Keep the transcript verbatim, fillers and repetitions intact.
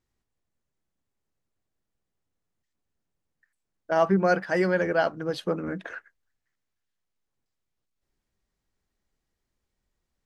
काफी मार खाई हमें लग रहा है आपने बचपन में।